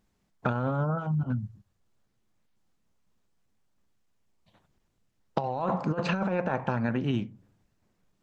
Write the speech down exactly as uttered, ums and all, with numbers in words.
อ่าอ๋อรสชาติก็จะแตกต่างกันไปอีก